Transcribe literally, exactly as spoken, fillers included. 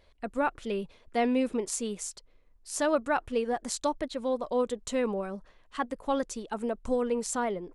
Abruptly, their movement ceased, so abruptly that the stoppage of all the ordered turmoil had the quality of an appalling silence.